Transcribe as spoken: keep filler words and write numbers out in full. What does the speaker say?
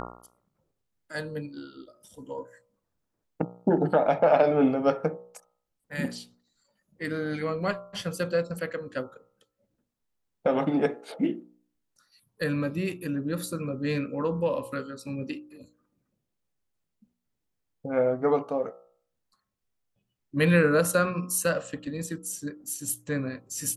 علم الخضار. علم النبات. ماشي. المجموعة الشمسية بتاعتنا فيها كام كوكب؟ ثمانية. المضيق اللي بيفصل ما بين أوروبا وأفريقيا اسمه مضيق إيه؟ آه، جبل طارق. مين اللي رسم سقف كنيسة س- سيستينا؟